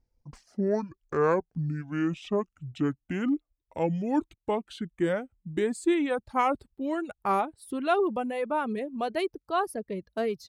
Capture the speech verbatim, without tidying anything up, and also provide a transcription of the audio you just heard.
Smartphone app निवेशक जटिल, अमूर्त पक्षकेँ बेसी यथार्थपूर्ण आ सुलभ बनयबामे मदति कऽ सकैत अछि।